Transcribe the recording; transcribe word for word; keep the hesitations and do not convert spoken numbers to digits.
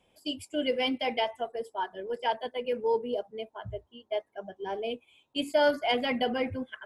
seeks to revenge the death of his father. वो चाहता था कि वो भी अपने फादर की डेथ का बदला ले. He serves as a double to